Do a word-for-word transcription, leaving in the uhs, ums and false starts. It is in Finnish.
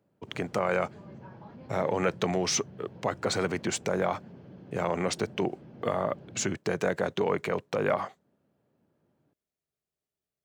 tutkintaa ja onnettomuuspaikkaselvitystä ja, ja on nostettu ää, syytteitä ja käyty oikeutta ja